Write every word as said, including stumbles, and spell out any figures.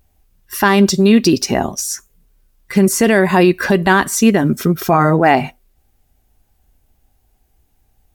Find new details. Consider how you could not see them from far away.